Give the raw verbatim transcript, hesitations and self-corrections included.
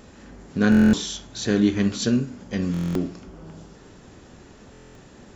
Nandos Sally Hansen and Viu